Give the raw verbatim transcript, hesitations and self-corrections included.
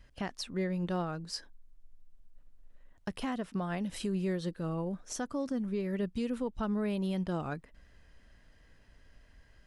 Cats rearing dogs. A cat of mine, a few years ago, suckled and reared a beautiful Pomeranian dog.